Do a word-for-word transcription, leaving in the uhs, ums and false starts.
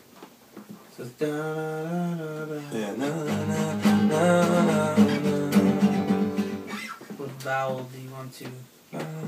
So da da da yeah, na na na na na. What vowel do you want to?